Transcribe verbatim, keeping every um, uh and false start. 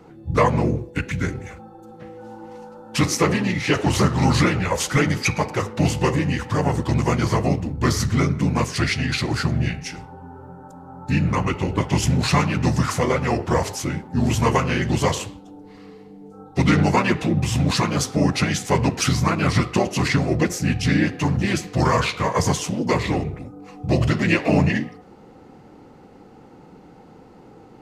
daną epidemię. Przedstawienie ich jako zagrożenia, a w skrajnych przypadkach pozbawienie ich prawa wykonywania zawodu bez względu na wcześniejsze osiągnięcie. Inna metoda to zmuszanie do wychwalania oprawcy i uznawania jego zasług. Podejmowanie prób zmuszania społeczeństwa do przyznania, że to, co się obecnie dzieje, to nie jest porażka, a zasługa rządu, bo gdyby nie oni,